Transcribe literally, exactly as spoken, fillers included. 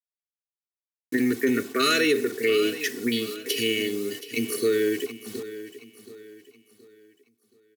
And within the body of the page, we can include, include